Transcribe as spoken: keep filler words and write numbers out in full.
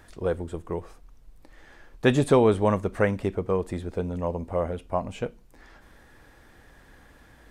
levels of growth. Digital is one of the prime capabilities within the Northern Powerhouse Partnership.